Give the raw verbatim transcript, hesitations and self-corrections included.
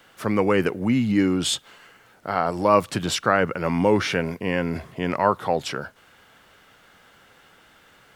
from the way that we use uh, love to describe an emotion in, in our culture.